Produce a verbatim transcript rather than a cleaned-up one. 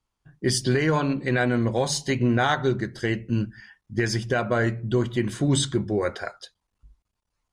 Ist Leon in einen rostigen Nagel getreten, der sich dabei durch den Fuß gebohrt hat.